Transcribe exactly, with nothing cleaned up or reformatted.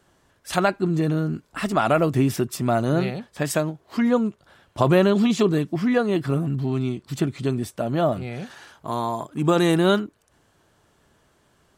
산악금제는 하지 말아라고 돼 있었지만은 네. 사실상 훈령 법에는 훈시로 돼 있고 훈령에 그런 부분이 구체로 규정됐었다면 네. 어, 이번에는